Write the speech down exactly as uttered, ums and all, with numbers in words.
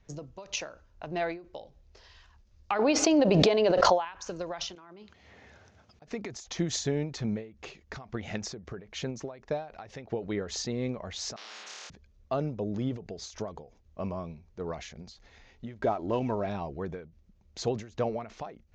the butcher of Mariupol. Are we seeing the beginning of the collapse of the Russian army? I think it's too soon to make comprehensive predictions like that. I think what we are seeing are signs of unbelievable struggle among the Russians. You've got low morale where the soldiers don't want to fight.